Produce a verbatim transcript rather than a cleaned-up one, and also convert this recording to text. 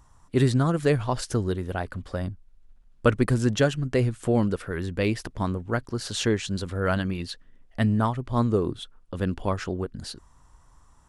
It is not of their hostility that I complain, but because the judgment they have formed of her is based upon the reckless assertions of her enemies, and not upon those of impartial witnesses.